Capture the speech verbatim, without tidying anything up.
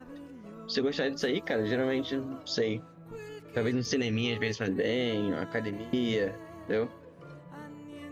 Se eu gostar disso aí, cara, geralmente, não sei. Talvez um cineminha às vezes faz bem, uma academia, entendeu?